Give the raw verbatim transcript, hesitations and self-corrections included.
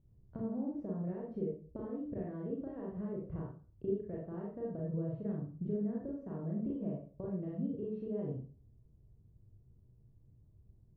अहोम साम्राज्य पाली प्रणाली पर आधारित था, एक प्रकार का बंधुआश्रम जो न तो सामंती है और न ही एशियाई।